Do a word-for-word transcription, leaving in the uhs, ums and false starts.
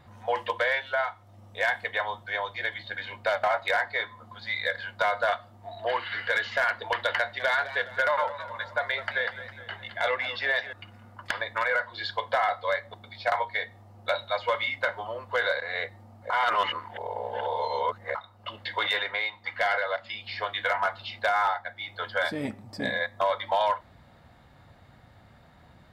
molto bella e anche abbiamo, dobbiamo dire, visto i risultati, anche così è risultata molto interessante, molto accattivante, però onestamente all'origine non, è, non era così scontato, ecco, diciamo che la, la sua vita comunque eh, ha oh, tutti quegli elementi cari alla fiction, di drammaticità, capito? Cioè, sì, sì. Eh, no, di morte.